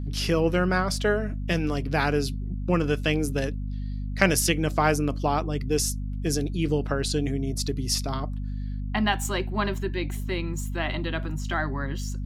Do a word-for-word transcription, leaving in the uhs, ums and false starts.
kill their master. And like, that is one of the things that kind of signifies in the plot, like, this is an evil person who needs to be stopped. And that's like one of the big things that ended up in Star Wars.